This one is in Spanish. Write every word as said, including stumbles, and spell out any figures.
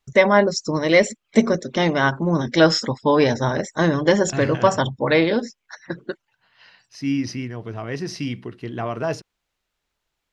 tema de los túneles, te cuento que a mí me da como una claustrofobia, ¿sabes? A mí me da un desespero pasar por ellos. Sí, sí, no, pues a veces sí, porque la verdad